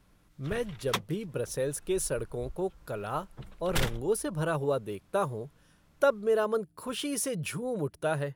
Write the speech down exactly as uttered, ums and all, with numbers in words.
मैं जब भी ब्रसेल्स के सड़कों को कला और रंगों से भरा हुआ देखता हूँ तब मेरा मन खुशी से झूम उठता है।